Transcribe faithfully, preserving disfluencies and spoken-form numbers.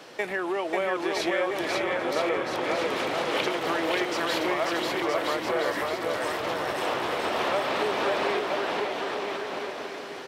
In here real well this year. This year. Two or three weeks or three weeks or six right there.